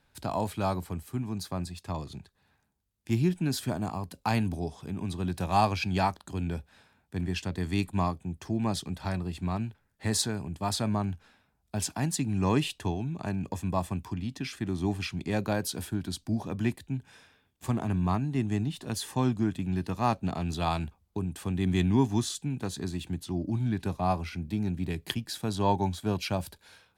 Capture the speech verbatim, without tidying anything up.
auf der Auflage von fünfundzwanzigtausend. Wir hielten es für eine Art Einbruch in unsere literarischen Jagdgründe, wenn wir statt der Wegmarken Thomas und Heinrich Mann, Hesse und Wassermann als einzigen Leuchtturm ein offenbar von politisch-philosophischem Ehrgeiz erfülltes Buch erblickten, von einem Mann, den wir nicht als vollgültigen Literaten ansahen und von dem wir nur wussten, dass er sich mit so unliterarischen Dingen wie der Kriegsversorgungswirtschaft